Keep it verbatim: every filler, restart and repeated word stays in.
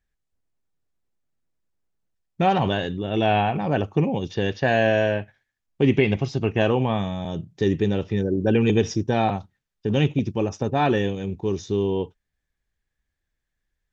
No, no, beh, la, la, no, beh, la conosce, cioè, poi dipende, forse perché a Roma, cioè, dipende alla fine dal- dalle università, cioè, da noi qui tipo la statale è un corso